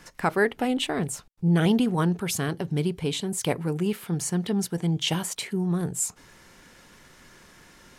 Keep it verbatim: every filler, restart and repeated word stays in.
covered by insurance. ninety-one percent of MIDI patients get relief from symptoms within just two months.